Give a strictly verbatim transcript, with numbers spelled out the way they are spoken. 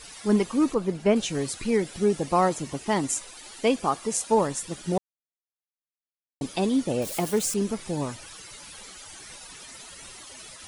When the group of adventurers peered through the bars of the fence, they thought this forest looked more than any they had ever seen before.